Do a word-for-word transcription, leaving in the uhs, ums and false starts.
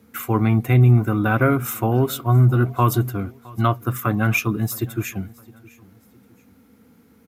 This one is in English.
for maintaining the latter falls on the depositor, not the financial institution.